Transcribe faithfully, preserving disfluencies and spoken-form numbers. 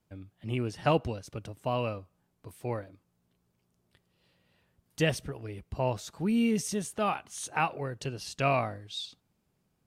him, and he was helpless but to follow before him. Desperately, Paul squeezed his thoughts outward to the stars.